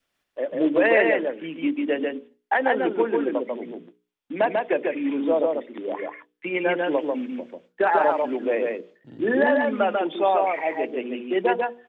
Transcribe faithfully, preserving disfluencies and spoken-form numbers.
مبالغ فيه جدا. انا كل اللي بطلبه مكتب في وزاره السياحه، في ناس لطيفه تعرف لغات، لما تصار حاجه زي كده